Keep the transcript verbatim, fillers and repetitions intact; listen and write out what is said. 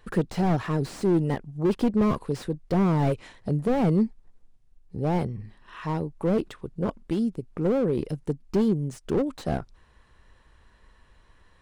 Who could tell how soon that wicked Marquis would die, and then, then how great would not be the glory of the Dean's daughter.